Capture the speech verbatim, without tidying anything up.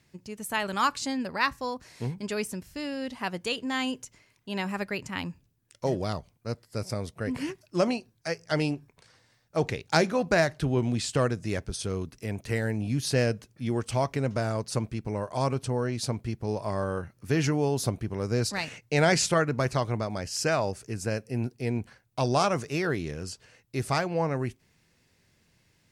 Do the silent auction, the raffle, mm-hmm. enjoy some food, have a date night, you know, have a great time. Oh, wow. That that sounds great. Mm-hmm. Let me, I, I mean, okay. I go back to when we started the episode, and Taryn, you said you were talking about some people are auditory, some people are visual, some people are this. Right. And I started by talking about myself, is that in, in a lot of areas, if I want to re-